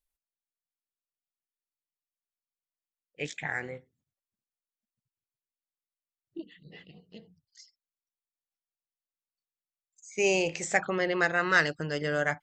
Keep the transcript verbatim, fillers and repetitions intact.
E il cane. Sì, chissà come rimarrà male quando glielo racconto.